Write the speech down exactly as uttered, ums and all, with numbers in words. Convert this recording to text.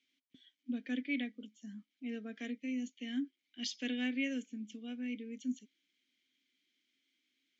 Bakarka irakurtzea edo bakarka idaztea aspergarria edo zentzugabea iruditzen zait.